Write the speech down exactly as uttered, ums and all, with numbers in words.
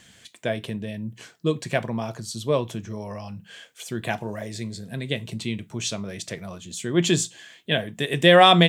they can then look to capital markets as well to draw on through capital raisings and, and again, continue to push some of these technologies through, which is, you know, th- there are many